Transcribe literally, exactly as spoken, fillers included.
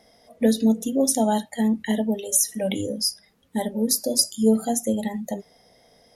Los motivos abarcan árboles floridos, arbustos y hojas de gran tamaño.